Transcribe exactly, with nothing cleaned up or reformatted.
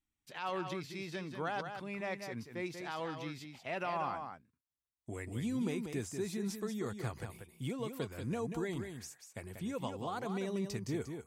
Allergy season, grab Kleenex and face allergies head on. When you make decisions for your company, you look for the no-brainers. And if you have a lot of mailing to do,